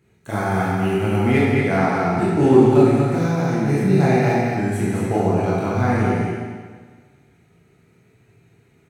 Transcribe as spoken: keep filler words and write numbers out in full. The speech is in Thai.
การมีพันธมิตรอย่างญี่ปุ่นเกาหลีใต้นิวซีแลนด์หรือสิงคโปร์นะครับทำให้